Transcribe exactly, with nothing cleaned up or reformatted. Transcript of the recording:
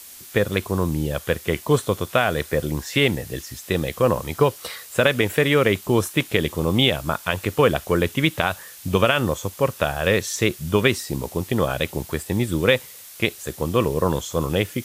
per l'economia, perché il costo totale per l'insieme del sistema economico sarebbe inferiore ai costi che l'economia, ma anche poi la collettività, dovranno sopportare se dovessimo continuare con queste misure che, secondo loro, non sono né efficaci